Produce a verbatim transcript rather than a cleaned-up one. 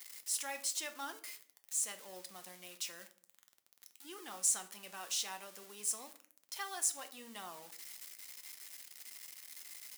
"Striped Chipmunk," said Old Mother Nature, "you know something about Shadow the Weasel. Tell us what you know."